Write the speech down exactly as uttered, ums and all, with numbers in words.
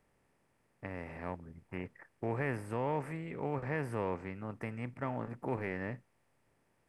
É, realmente. Ou resolve ou resolve. Não tem nem pra onde correr, né?